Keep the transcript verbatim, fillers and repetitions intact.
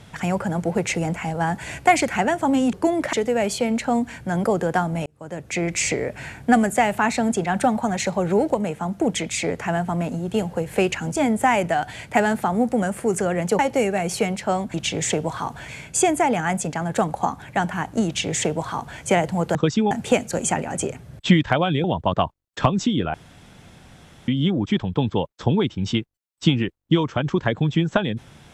很有可能不会驰援台湾，但是台湾方面一公开对外宣称能够得到美国的支持。那么在发生紧张状况的时候，如果美方不支持，台湾方面一定会非常。现在的台湾防务部门负责人就对外宣称一直睡不好。现在两岸紧张的状况让他一直睡不好。接下来通过短片做一下了解。据台湾联网报道，长期以来，以武拒统动作从未停歇。近日又传出台空军三连。